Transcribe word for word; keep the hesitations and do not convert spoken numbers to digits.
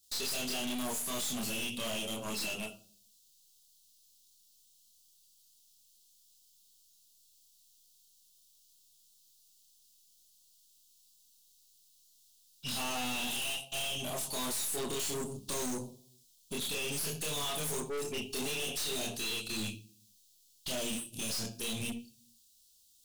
उसके साथ जाने में ऑफ कोर्स मजा ही तो आएगा बहुत ज्यादा। हाँ एंड ऑफ कोर्स फोटोशूट तो कुछ कह नहीं सकते, वहां पे फोटोज इतनी अच्छी आती है कि क्या ही कह सकते हैं।